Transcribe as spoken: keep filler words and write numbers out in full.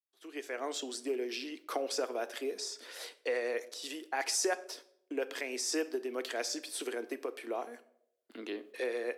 surtout référence aux idéologies conservatrices, euh, qui acceptent le principe de démocratie puis de souveraineté populaire. Okay. Euh,